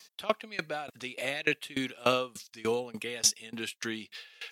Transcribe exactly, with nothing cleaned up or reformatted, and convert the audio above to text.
Talk to me about the attitude of the oil and gas industry